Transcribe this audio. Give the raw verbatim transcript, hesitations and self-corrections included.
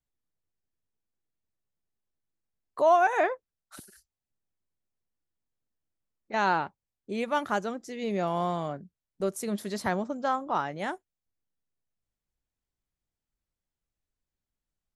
꼴? 야, 일반 가정집이면 너 지금 주제 잘못 선정한 거 아니야?